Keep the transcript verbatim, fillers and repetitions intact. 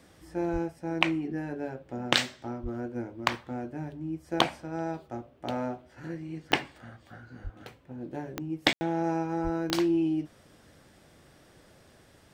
sa sa ni da da pa pa ma ga ma pa da ni sa sa pa pa sa ni sa pa pa ga ma pa da ni sa ni